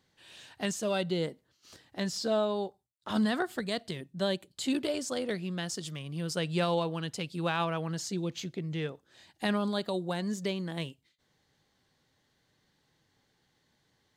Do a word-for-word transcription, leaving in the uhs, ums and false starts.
And so I did. And so I'll never forget, dude. Like two days later, he messaged me and he was like, yo, I want to take you out. I want to see what you can do. And on like a Wednesday night,